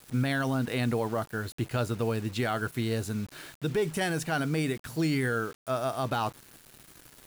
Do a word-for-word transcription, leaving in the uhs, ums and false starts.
Maryland and or Rutgers because of the way the geography is. And the Big Ten has kind of made it clear uh, about